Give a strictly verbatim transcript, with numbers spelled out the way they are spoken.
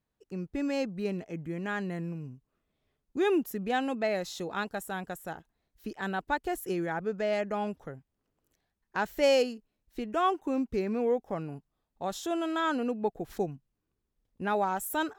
mpem abien ne aduonu anan no mu. Wim tebea no bɛyɛ hyew ankasa ankasa fi anapa kɛse awurabe bɛyɛ dɔnkor. Afei, fi dɔnkor mpɛmu rekɔ no, ɔhyew no n'ano no bɔkɔ fam, na wɔasan